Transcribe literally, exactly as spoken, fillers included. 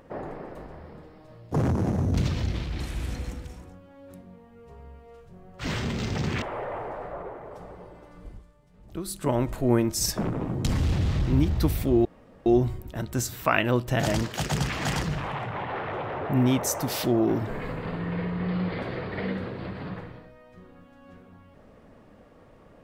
Those strong points need to fall, and this final tank needs to fall.